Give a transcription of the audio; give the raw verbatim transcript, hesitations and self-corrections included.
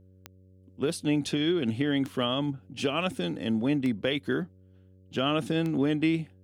listening to and hearing from Jonathan and Wendy Baker. Jonathan, Wendy,